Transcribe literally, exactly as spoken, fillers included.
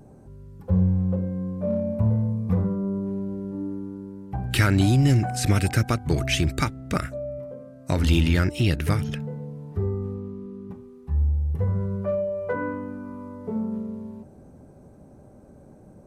Kaninen som hade tappat bort sin pappa av Lilian Edvall.